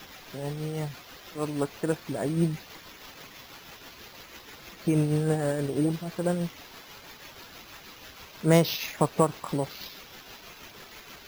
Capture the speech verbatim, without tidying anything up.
يعني يلا كده في العيد ممكن نقول مثلا. ماشي فكرت خلاص.